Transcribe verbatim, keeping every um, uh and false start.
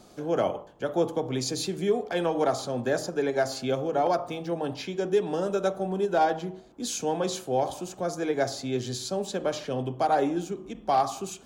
rural. De acordo com a Polícia Civil, a inauguração dessa delegacia rural atende a uma antiga demanda da comunidade e soma esforços com as delegacias de São Sebastião do Paraíso e Passos,